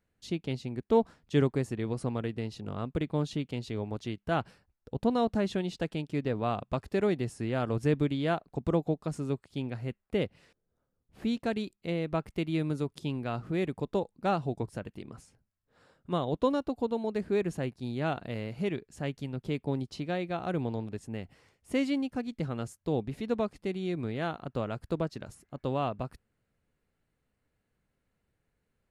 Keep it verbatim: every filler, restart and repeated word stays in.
シーケンシングと じゅうろくエス リボソーマル遺伝子のアンプリコンシーケンシングを用いた大人を対象にした研究では、バクテロイデスやロゼブリやコプロコッカス属菌が減って、フィーカリ、えー、バクテリウム属菌が増えることが報告されています。まあ、大人と子供で増える細菌や、えー、減る細菌の傾向に違いがあるもののですね、成人に限って話すと、ビフィドバクテリウムや、あとはラクトバチラス、あとはバク